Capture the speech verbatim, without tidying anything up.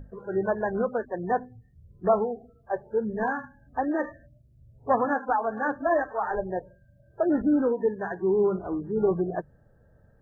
لمن لم يطق النفس له السنة النفس. وهناك بعض الناس لا يقوى على النفس فيزيله بالمعجون أو يزيله بالأسفل